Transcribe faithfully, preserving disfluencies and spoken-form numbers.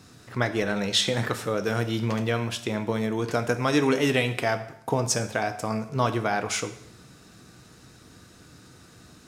megjelenésének a Földön, hogy így mondjam, most ilyen bonyolultan. Tehát magyarul egyre inkább koncentráltan nagyvárosok